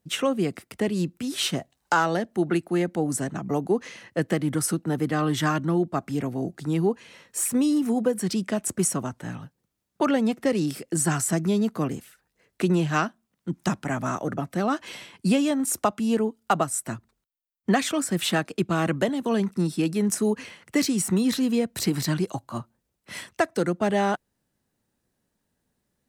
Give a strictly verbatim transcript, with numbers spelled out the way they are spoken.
Člověk, který píše, ale publikuje pouze na blogu, tedy dosud nevydal žádnou papírovou knihu, smí vůbec říkat spisovatel? Podle některých zásadně nikoliv. Kniha, ta pravá od Matela, je jen z papíru a basta. Našlo se však i pár benevolentních jedinců, kteří smířlivě přivřeli oko. Tak to dopadá